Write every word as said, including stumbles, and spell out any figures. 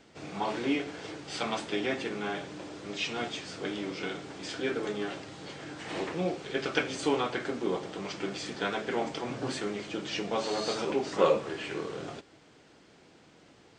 Могли самостоятельно начинать свои уже исследования. Вот. Ну, это традиционно так и было, потому что действительно на первом-втором курсе у них идет еще базовая подготовка.